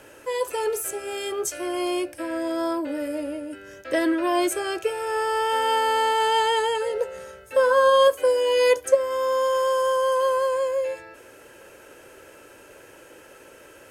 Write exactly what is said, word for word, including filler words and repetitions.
Let them sin take away, then rise again the third day.